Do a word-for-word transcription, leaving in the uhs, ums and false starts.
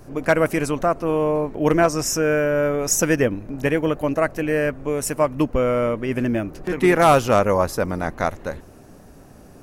Care va fi rezultatul? Urmează să, să vedem. De regulă, contractele se fac după eveniment. Ce tiraj are o asemenea carte?